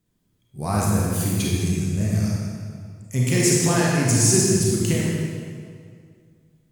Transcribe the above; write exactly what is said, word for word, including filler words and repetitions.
Why is that featured in the mail? In case a client needs assistance with Cameron.